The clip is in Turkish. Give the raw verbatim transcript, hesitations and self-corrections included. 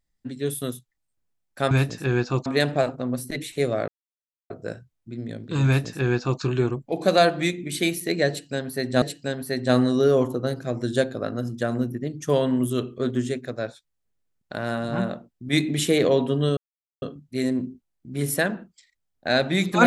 Biliyorsunuz Evet, evet, hat Kambriyen patlaması diye bir şey vardı. Bilmiyorum bilir evet, misiniz? evet hatırlıyorum. O kadar büyük bir şeyse gerçekten mesela, can, gerçekten mesela canlılığı ortadan kaldıracak kadar, nasıl canlı dediğim, çoğunumuzu öldürecek kadar Hı? eee, büyük bir şey olduğunu diyelim bilsem, eee, büyük ihtimal